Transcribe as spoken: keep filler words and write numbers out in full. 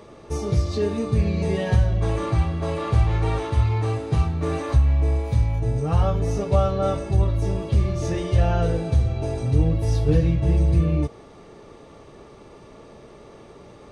Am să bat la porți închise iar nu-ți feri privi.